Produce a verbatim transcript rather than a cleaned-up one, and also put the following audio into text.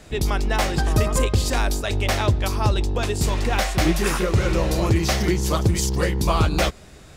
My knowledge, they take shots like an alcoholic, but it's all gossip. We get guerrilla on these streets, watch me scrape my knuckles.